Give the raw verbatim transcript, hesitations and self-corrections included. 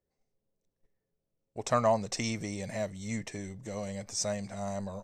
we'll turn on the T V and have YouTube going at the same time, or